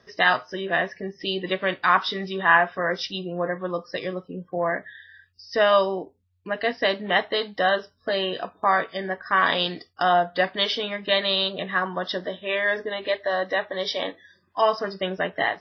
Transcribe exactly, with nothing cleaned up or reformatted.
out so you guys can see the different options you have for achieving whatever looks that you're looking for. So, like I said, method does play a part in the kind of definition you're getting and how much of the hair is going to get the definition, all sorts of things like that.